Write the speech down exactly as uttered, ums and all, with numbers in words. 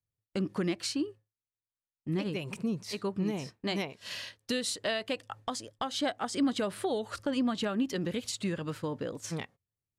een connectie? Nee. Ik denk niet. Ik ook niet. Nee. nee. nee. Dus uh, kijk, als, als, je, als iemand jou volgt, kan iemand jou niet een bericht sturen bijvoorbeeld. Nee.